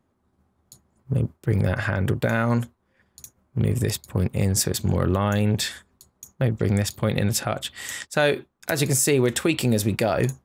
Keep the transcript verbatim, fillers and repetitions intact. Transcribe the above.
Let me bring that handle down, move this point in so it's more aligned. Maybe bring this point in a touch. So as you can see, we're tweaking as we go.